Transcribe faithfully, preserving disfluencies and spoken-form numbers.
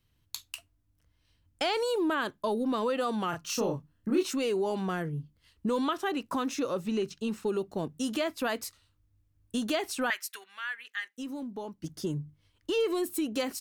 Any man or woman wey don mature reach where e wan marry, no matter the country or village im follow come, e get right e get right to marry and even born pikin. E even still get